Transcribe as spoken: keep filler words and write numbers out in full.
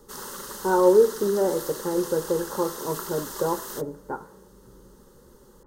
I always see her as the kind person cause of her dogs and stuff.